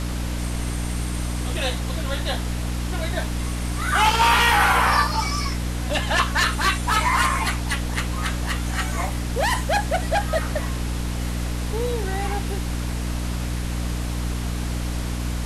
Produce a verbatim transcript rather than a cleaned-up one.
Look at it. Look at it right there. Look at it right there. He ran up the